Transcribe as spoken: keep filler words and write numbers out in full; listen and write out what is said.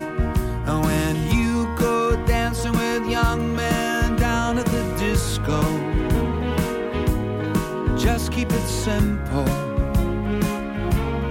And when you go dancing with young men down at the disco, just keep it simple.